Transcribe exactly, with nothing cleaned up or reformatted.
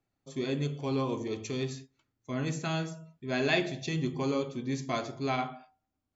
to any color of your choice. For instance, if I like to change the color to this particular